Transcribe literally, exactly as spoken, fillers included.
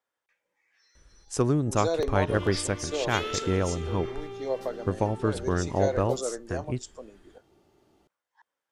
Saloons occupied every second shack at Yale and Hope. Revolvers were in all belts, and each